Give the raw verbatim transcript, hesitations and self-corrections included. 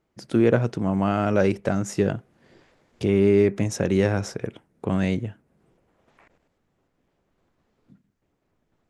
tú tuvieras a tu mamá a la distancia, ¿qué pensarías hacer con ella?